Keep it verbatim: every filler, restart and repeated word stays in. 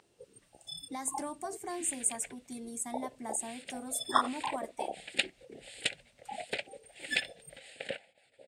Las tropas francesas utilizan la plaza de toros como cuartel.